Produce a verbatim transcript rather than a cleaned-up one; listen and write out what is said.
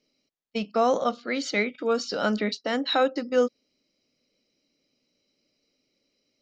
The goal of research was to understand how to build